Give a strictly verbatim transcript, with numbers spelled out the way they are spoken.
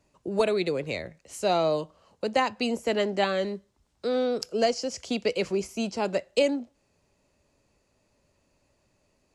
what are we doing here? So with that being said and done, mm, let's just keep it. If we see each other in